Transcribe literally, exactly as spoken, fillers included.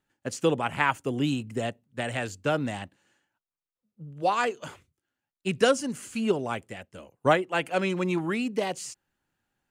That's still about half the league that that has done that. Why? It doesn't feel like that, though, right? Like, I mean, when you read that,